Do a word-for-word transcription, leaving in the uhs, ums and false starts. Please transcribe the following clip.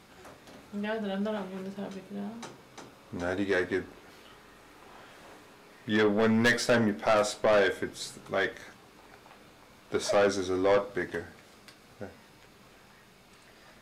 Ja, daran daran bunu tabii ki. Now you gotta get. Yeah, when next time you pass by, if it's like the size is a lot bigger.